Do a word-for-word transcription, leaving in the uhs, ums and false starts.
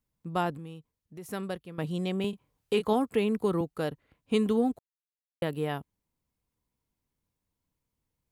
بعد میں دسمبر کے مہینے میں ایک اور ٹرین کو روک کر ہندؤں کو دیا گیا ۔